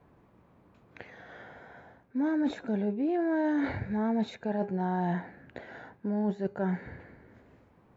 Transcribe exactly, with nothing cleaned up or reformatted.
Мамочка любимая, мамочка родная. Музыка.